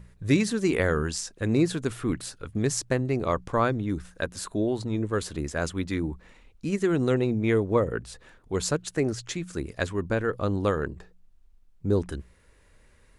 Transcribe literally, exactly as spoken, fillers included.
These are the errors and these are the fruits of misspending our prime youth at the schools and universities as we do, either in learning mere words, or such things chiefly as were better unlearned. Milton.